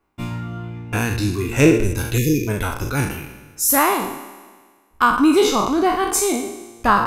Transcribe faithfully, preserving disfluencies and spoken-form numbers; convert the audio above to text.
And you will help in the development of the country. Sir, আপনি যে স্বপ্ন দেখাচ্ছেন তা